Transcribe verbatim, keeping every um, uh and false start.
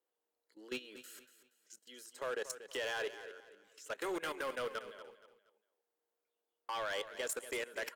Leave. Use the TARDIS. Get out of here. He's like, oh, no, no, no, no, no. Alright, I guess that's the end of that